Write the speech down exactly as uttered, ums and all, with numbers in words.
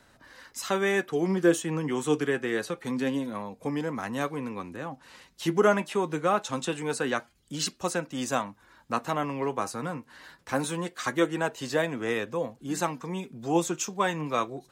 사회에 도움이 될 수 있는 요소들에 대해서 굉장히 어, 고민을 많이 하고 있는 건데요. 기부라는 키워드가 전체 중에서 약 이십 퍼센트 이상 나타나는 걸로 봐서는 단순히 가격이나 디자인 외에도 이 상품이 무엇을 추구하는가 하고